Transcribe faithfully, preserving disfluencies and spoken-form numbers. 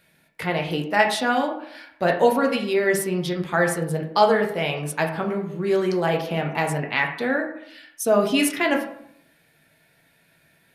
kind of hate that show. But over the years, seeing Jim Parsons and other things, I've come to really like him as an actor. So he's kind of